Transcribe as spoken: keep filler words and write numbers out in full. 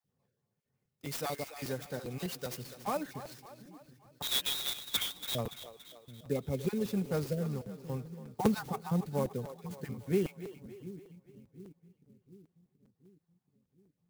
Ich sage an dieser Stelle nicht, dass es falsch ist, der persönlichen Versöhnung und unserer Verantwortung auf dem Weg